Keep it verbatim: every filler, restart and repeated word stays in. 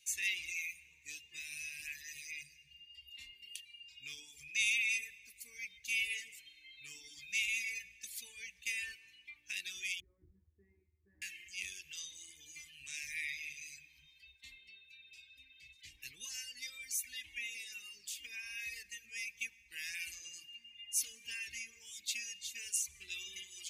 saying goodbye. No need to forgive, no need to forget. I know your mistakes and you know mine. And while you're sleeping, I'll try to make you proud. So daddy, won't you just close